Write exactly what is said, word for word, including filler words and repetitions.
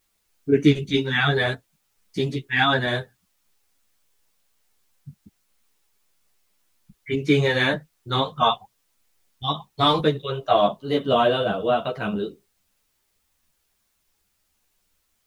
คือจริงๆแล้วนะจริงๆแล้วอะนะจริงๆอะนะน้องตอบน้องน้องเป็นคนตอบเรียบร้อยแล้วแหละว่าเขาทำหรือ